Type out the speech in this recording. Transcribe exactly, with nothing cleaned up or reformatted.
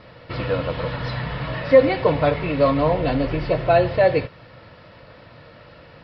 citando la provincia. Se había compartido, ¿no?, una noticia falsa de